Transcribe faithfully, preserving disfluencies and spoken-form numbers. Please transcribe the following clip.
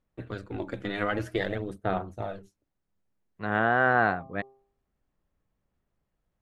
Y pues como que tener varios que ya le gustaban, ¿sabes? Ah, bueno.